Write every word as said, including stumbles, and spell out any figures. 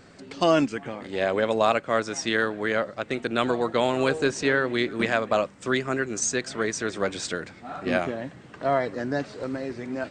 Tons of cars. Yeah, we have a lot of cars this year. We are, I think the number we're going with this year, we, we have about three hundred six racers registered. Yeah. Okay. All right, and that's amazing. Now,